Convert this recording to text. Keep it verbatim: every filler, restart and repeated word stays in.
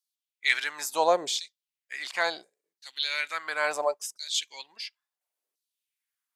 evrimimizde olan bir şey. E, İlkel kabilelerden beri her zaman kıskançlık olmuş.